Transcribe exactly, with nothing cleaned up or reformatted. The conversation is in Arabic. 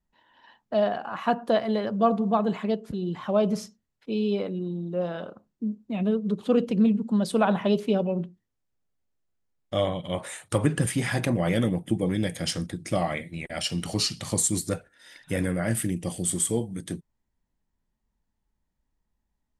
حتى برضو بعض الحاجات في الحوادث في يعني دكتور التجميل بيكون مسؤول عن حاجات فيها برضو. اه اه طب انت في حاجة معينة مطلوبة منك عشان تطلع، يعني عشان تخش التخصص ده؟ يعني انا عارف ان التخصصات بتبقى